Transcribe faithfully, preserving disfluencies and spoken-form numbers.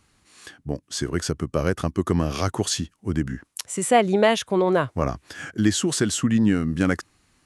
Bon, c'est vrai que ça peut paraître un peu comme un raccourci au début. C'est ça l'image qu'on en a. Voilà. Les sources, elles soulignent bien la